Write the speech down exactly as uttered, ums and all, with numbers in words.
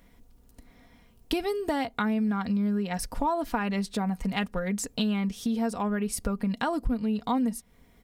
Given that I am not nearly as qualified as Jonathan Edwards, and he has already spoken eloquently on this,